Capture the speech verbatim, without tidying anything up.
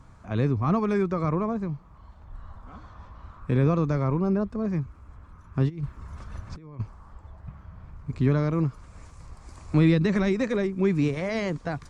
Al Edu. Ah, no, pero el Edu te agarró una, parece. El Eduardo te agarró una en delante, parece. Allí. Sí, bueno. Es que yo le agarré una. Muy bien, déjala ahí, déjala ahí. Muy bien, está.